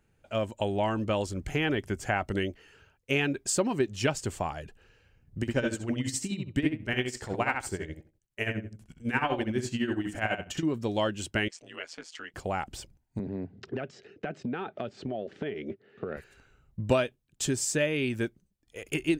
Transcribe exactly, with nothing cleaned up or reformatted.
of alarm bells and panic that's happening, and some of it justified. Because when you see big banks collapsing, and now in this year we've had two of the largest banks in U S history collapse. Mm-hmm. That's that's not a small thing. Correct. But to say that it,